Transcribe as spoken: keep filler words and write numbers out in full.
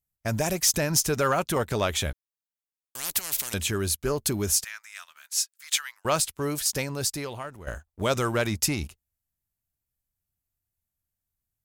And that extends to their outdoor collection. Their outdoor furniture is built to withstand the elements, featuring rust-proof stainless steel hardware, weather-ready teak,